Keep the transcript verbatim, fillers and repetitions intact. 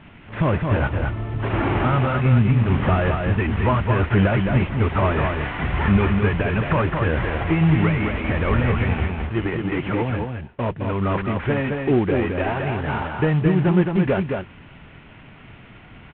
Heute, aber in diesem Fall sind Worte vielleicht nicht so toll. Nutze deine Fäuste in Raid Shadow Legends. Sie werden dich holen, ob nun auf dem Feld oder in der Arena, denn du sammelst die ganzen